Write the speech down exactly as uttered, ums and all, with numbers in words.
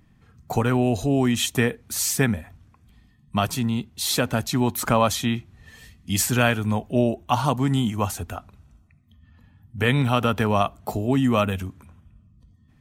これを包囲して攻め、町に死者たちを遣わし、イスラエルの王アハブに言わせた。ベンハダデはこう言われる。